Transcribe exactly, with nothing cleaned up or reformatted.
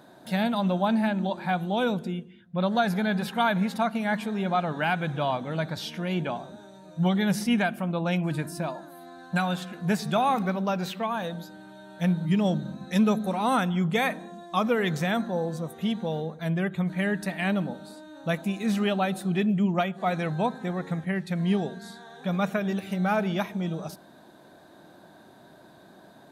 can on the one hand lo have loyalty, but Allah is going to describe, He's talking actually about a rabid dog or like a stray dog. We're going to see that from the language itself. Now this dog that Allah describes, and you know, in the Quran you get other examples of people and they're compared to animals. Like the Israelites who didn't do right by their book, they were compared to mules. كَمَثَلِ الْحِمَارِ يَحْمِلُ